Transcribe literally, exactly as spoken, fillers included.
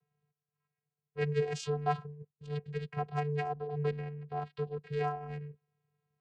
Wenn wir es schon machen, würden wir die Kampagne aber umbenennen, warf Dorothea ein.